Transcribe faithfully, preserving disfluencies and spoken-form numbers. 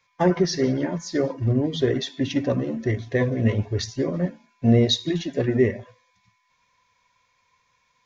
Anche se Ignazio non usa esplicitamente il termine in questione, ne esplicita l'idea.